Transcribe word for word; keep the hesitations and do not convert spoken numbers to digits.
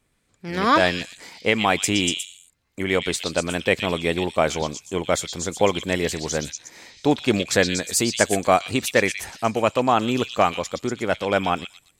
No. Nimittäin M I T-yliopiston tämmöinen teknologiajulkaisu on julkaissut tämmöisen kolmekymmentäneljä-sivuisen tutkimuksen siitä, kuinka hipsterit ampuvat omaan nilkkaan, koska pyrkivät olemaan